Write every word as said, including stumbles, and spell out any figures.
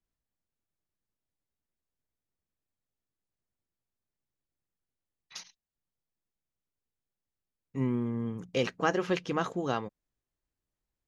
Mm, el cuatro fue el que más jugamos.